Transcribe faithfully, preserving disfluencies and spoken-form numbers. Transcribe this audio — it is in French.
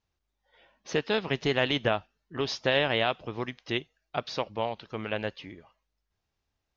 Cette œuvre était la Léda, l'austère et âpre volupté, absorbante comme la nature.